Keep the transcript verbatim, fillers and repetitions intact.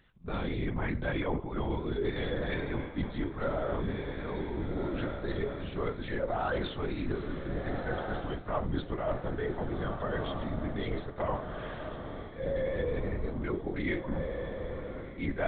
Daí, mas daí eu, eu, eu, eu pedi pra eu gerar isso aí, as pessoas estavam misturadas também com a minha parte de vivência e tal, é, meu currículo. E daí